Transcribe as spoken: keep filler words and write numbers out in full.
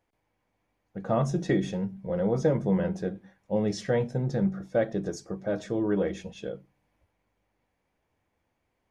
The Constitution, when it was implemented, only strengthened and perfected this perpetual relationship.